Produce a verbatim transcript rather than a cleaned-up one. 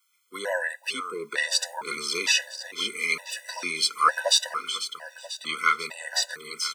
We are a people-based organization. We aim to please our customers. Do you have any experience